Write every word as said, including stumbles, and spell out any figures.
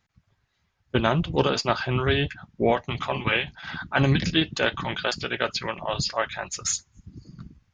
Benannt wurde es nach Henry Wharton Conway, einem Mitglied der Kongressdelegation aus Arkansas.